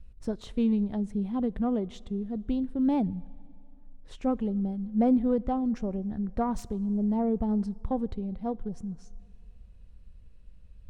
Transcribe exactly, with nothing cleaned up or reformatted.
Such feeling as he had acknowledged to had been for men, struggling men, men who were downtrodden and gasping in the narrow bounds of poverty and helplessness.